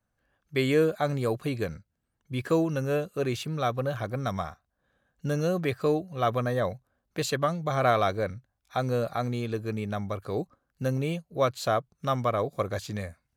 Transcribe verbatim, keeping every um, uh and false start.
बेयो आंनिआव फैगोन बिखौ नोङो ओरैसिम लाबोनो हागोन नामा नोङो बेखौ लाबोनायाव बेसेबां भारा लागोन आङो आंनि लोगोनि नाम्बारखौ नोंनि अवाटसआप नाम्बाराव हरगासिनो